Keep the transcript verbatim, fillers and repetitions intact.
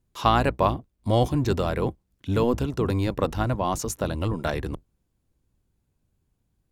ഹാരപ്പ, മോഹൻജൊദാരോ, ലോഥൽ തുടങ്ങിയ പ്രധാന വാസസ്ഥലങ്ങൾ ഉണ്ടായിരുന്നു.